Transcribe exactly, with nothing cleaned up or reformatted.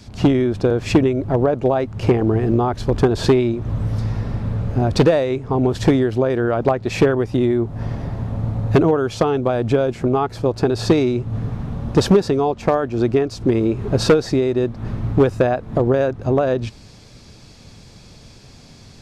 Accused of shooting a red light camera in Knoxville, Tennessee. Uh, today, almost two years later, I'd like to share with you an order signed by a judge from Knoxville, Tennessee, dismissing all charges against me associated with that red alleged